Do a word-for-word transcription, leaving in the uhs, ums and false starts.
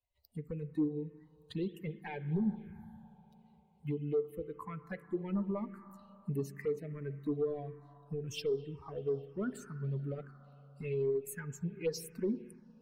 you're going to do click and add new. You look for the contact you want to block. In this case, I'm going to do a, I'm going to show you how this works. I'm going to block a Samsung S three